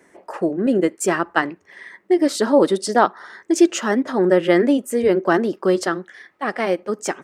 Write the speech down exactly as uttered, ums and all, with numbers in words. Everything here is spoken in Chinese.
苦命的加班。那个时候我就知道，那些传统的人力资源管理规章大概都讲